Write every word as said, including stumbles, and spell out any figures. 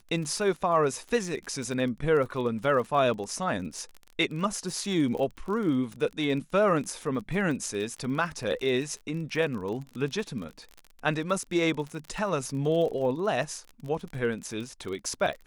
Insofar as physics is an empirical and verifiable science, it must assume or prove that the inference from appearances to matter is, in general, legitimate, and it must be able to tell us more or less what appearances to expect.